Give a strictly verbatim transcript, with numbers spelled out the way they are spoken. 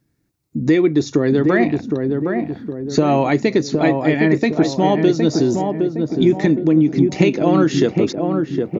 they would destroy their they brand. Destroy their brand. Destroy their so brand. I think it's, so I, I and I think for small businesses, small businesses, you can when you can take take ownership, take of, ownership